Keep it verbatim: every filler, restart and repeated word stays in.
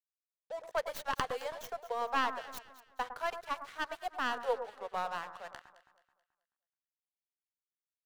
اون خودش و علایقش رو باور داشت و کاری کرد همه مردم اون رو باور کنن.